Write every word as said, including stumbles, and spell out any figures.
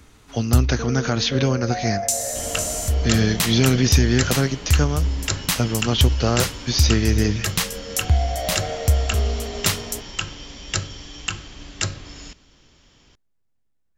Onların takımına karşı bile oynadık yani. Ee, güzel bir seviyeye kadar gittik ama tabii onlar çok daha üst seviyedeydi.